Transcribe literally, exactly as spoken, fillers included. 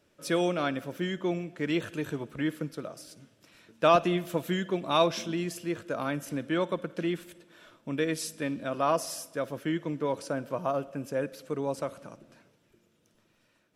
eine Verfügung gerichtlich überprüfen zu lassen. Da die Verfügung ausschließlich der einzelne Bürger betrifft und es den Erlass der Verfügung durch sein Verhalten selbst verursacht hat.